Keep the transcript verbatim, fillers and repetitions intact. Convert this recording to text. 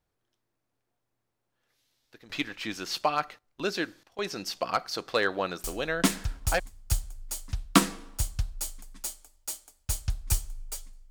The computer chooses Spock. Lizard poisons Spock, so player one is the winner. I